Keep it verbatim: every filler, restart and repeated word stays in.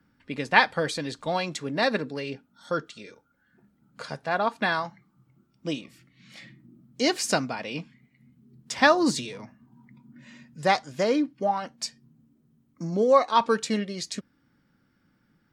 because that person is going to inevitably hurt you. Cut that off now. Leave. If somebody tells you that they want more opportunities to